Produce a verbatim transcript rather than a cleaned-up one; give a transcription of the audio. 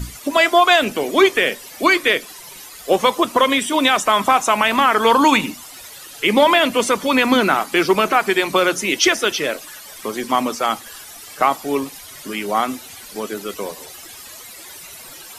Cum e momentul? Uite, uite! O făcut promisiunea asta în fața mai marilor lui. E momentul să pune mâna pe jumătate de împărăție. Ce să cer? S-a zis mamă sa, capul lui Ioan Botezătorul.